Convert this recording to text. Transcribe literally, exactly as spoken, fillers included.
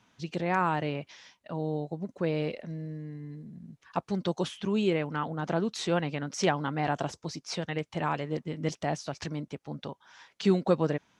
ricreare o comunque mh, appunto costruire una, una traduzione che non sia una mera trasposizione letterale de, de, del testo, altrimenti appunto chiunque potrebbe